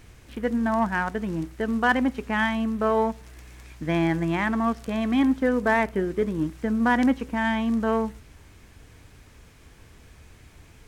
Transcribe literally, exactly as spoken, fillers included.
She didn't know how to ink them body mit your kimbo. Then the animals came in two by two to ink them body mit your kimbo.